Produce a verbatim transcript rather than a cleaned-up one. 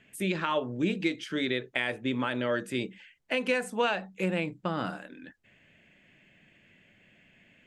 see how we get treated as the minority. And guess what? It ain't fun.